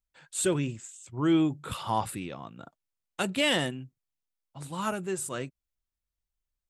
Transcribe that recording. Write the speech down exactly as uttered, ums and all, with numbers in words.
So he threw coffee on them. Again, a lot of this, like,